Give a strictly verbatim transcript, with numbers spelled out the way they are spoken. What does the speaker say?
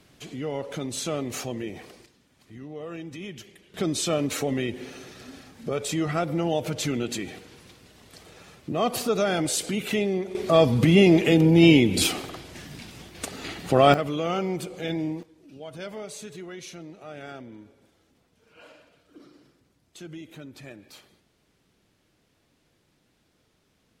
Your concern for me. You were indeed concerned for me, but you had no opportunity. Not that I am speaking of being in need, for I have learned in whatever situation I am to be content.